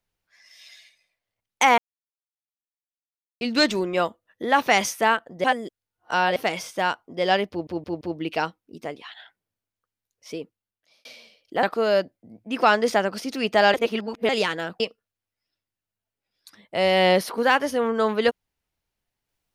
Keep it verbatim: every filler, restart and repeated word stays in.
È il due giugno, la festa del alle festa della Repubblica Italiana. Sì. La co di quando è stata costituita la Repubblica Italiana. Ehm, scusate se non ve le ho